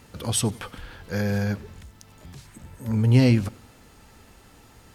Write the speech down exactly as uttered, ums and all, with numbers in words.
osób mniej